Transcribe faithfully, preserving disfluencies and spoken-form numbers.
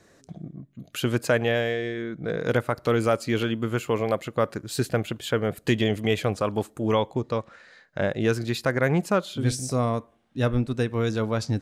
przy wycenie refaktoryzacji, jeżeli by wyszło, że na przykład system przepiszemy w tydzień, w miesiąc albo w pół roku, to jest gdzieś ta granica? Czy... Wiesz co, ja bym tutaj powiedział właśnie